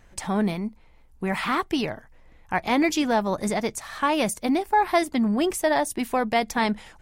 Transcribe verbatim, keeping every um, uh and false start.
melatonin, we're happier. Our energy level is at its highest, and if our husband winks at us before bedtime,